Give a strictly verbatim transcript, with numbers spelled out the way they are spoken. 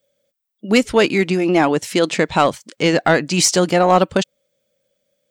with what you're doing now with Field Trip Health, is, are, do you still get a lot of push?